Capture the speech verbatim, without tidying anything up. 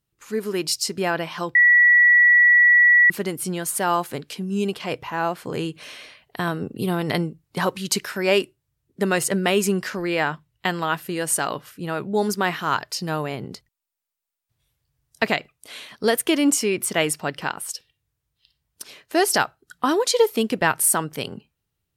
privileged to be able to help confidence in yourself and communicate powerfully, um, you know, and, and help you to create the most amazing career and life for yourself. You know, it warms my heart to no end. Okay, let's get into today's podcast. First up, I want you to think about something